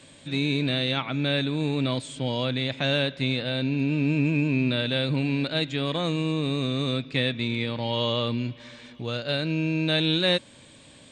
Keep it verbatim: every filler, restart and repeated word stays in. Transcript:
الذين يعملون الصالحات أن لهم أجرا كبيرا وأن الذين